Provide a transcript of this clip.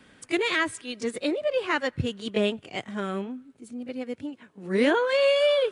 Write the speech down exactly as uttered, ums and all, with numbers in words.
I was going to ask you, does anybody have a piggy bank at home? Does anybody have a piggy? Really?